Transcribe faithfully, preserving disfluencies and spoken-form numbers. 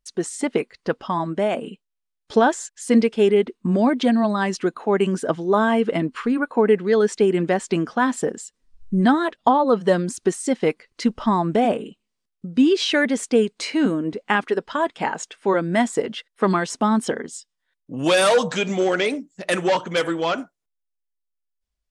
specific to Palm Bay, plus syndicated more generalized recordings of live and pre-recorded real estate investing classes, not all of them specific to Palm Bay. Be sure to stay tuned after the podcast for a message from our sponsors. Well, good morning and welcome, everyone.